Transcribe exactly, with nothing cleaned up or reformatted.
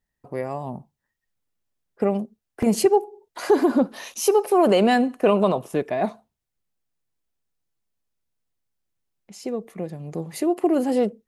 고요. 그럼 그냥 십오, 십오 퍼센트 내면 그런 건 없을까요? 십오 퍼센트 정도? 십오 퍼센트도 사실